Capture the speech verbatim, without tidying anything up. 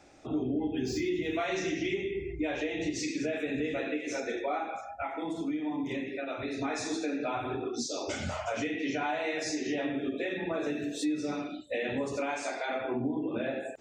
O mundo exige, vai exigir, e a gente, se quiser vender, vai ter que se adequar a construir um ambiente cada vez mais sustentável de produção. A gente já é E S G há muito tempo, mas a gente precisa é, mostrar essa cara para o mundo, né?